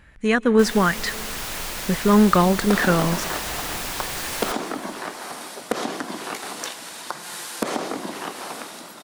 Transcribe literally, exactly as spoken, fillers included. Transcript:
The other was white, with long golden curls.